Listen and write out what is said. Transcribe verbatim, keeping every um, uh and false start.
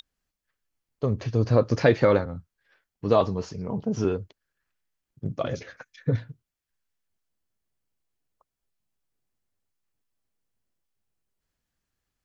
都都都都太漂亮了，不知道怎么形容，但是明白的。